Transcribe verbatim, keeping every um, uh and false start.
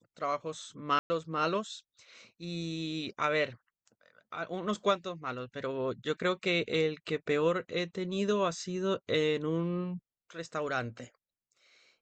trabajos malos, malos. Y a ver, a- unos cuantos malos, pero yo creo que el que peor he tenido ha sido en un restaurante.